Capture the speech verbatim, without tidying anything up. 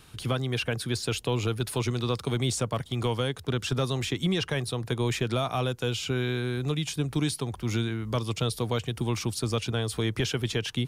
Oczekiwaniem mieszkańców jest też to, że wytworzymy dodatkowe miejsca parkingowe, które przydadzą się i mieszkańcom tego osiedla, ale też no, licznym turystom, którzy bardzo często właśnie tu w Olszówce zaczynają swoje piesze wycieczki.